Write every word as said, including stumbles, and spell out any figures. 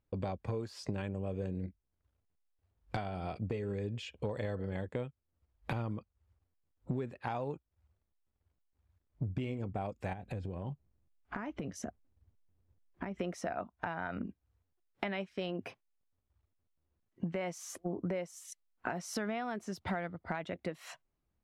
about post nine eleven uh, Bay Ridge or Arab America, um, without being about that as well? I think so. I think so. Um, and I think this, this uh, surveillance is part of a project of